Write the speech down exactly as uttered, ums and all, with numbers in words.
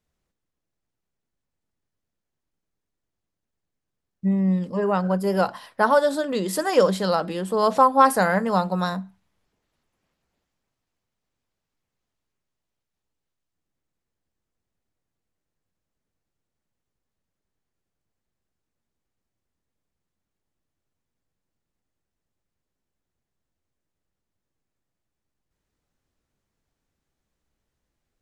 嗯，我也玩过这个。然后就是女生的游戏了，比如说放花绳儿，你玩过吗？